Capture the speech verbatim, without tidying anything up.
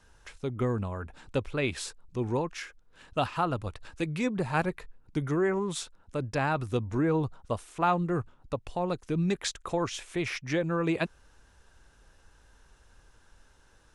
The gurnard, the plaice, the roach, the halibut, the gibbed haddock, the grills, the dab, the brill, the flounder, the pollock, the mixed coarse fish generally, and